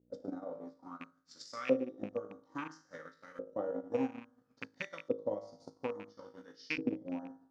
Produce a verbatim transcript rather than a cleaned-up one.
externalities on society and burden taxpayers by requiring them to pick up the cost of supporting children that should be born